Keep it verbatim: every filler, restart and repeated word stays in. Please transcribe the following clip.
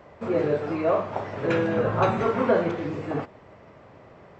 yaratıyor. Ee, aslında bu da hepimizin